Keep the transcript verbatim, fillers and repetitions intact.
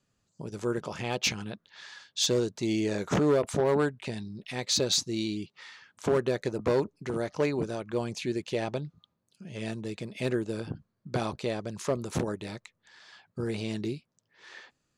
with a vertical hatch on it, so that the uh, crew up forward can access the foredeck of the boat directly without going through the cabin, and they can enter the bow cabin from the foredeck. Very handy.